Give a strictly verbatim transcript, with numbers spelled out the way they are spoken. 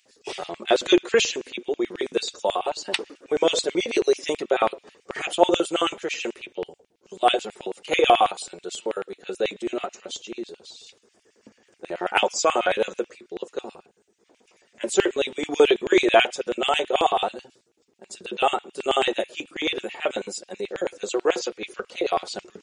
Um, as good Christian people, we read this clause, and we most immediately think about perhaps all those non-Christian people whose lives are full of chaos and disorder because they do not trust Jesus. They are outside of the people of God. And certainly we would agree that to deny God and to deny that he created the heavens and the earth is a recipe for chaos and